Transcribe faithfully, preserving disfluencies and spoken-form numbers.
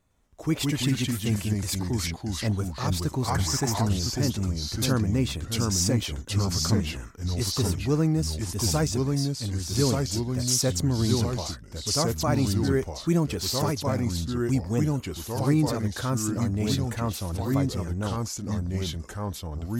Quick strategic thinking is crucial, and with obstacles consistently impending, determination is essential in overcoming them. It's this willingness, decisiveness, and resilience that sets Marines apart. With our fighting spirit, we don't just fight battles, we win. Marines are the constant our nation counts on to fight the unknown.